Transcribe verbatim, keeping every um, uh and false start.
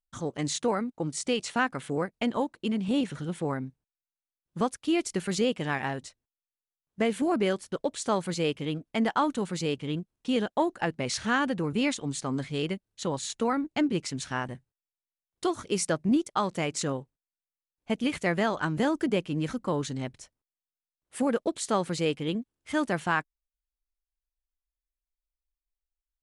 Hagel en storm komt steeds vaker voor en ook in een hevigere vorm. Wat keert de verzekeraar uit? Bijvoorbeeld de opstalverzekering en de autoverzekering keren ook uit bij schade door weersomstandigheden, zoals storm- en bliksemschade. Toch is dat niet altijd zo. Het ligt er wel aan welke dekking je gekozen hebt. Voor de opstalverzekering geldt er vaak